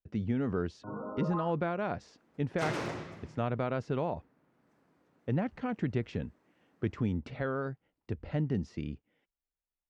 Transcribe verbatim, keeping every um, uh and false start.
The universe isn't all about us. In fact, it's not about us at all. And that contradiction between terror, dependency,